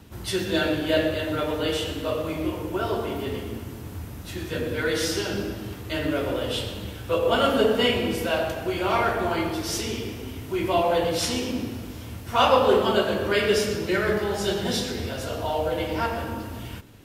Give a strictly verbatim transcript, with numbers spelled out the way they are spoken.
to them yet in Revelation, but we will be getting to them very soon in Revelation. But one of the things that we are going to see, we've already seen, probably one of the greatest miracles in history has already happened.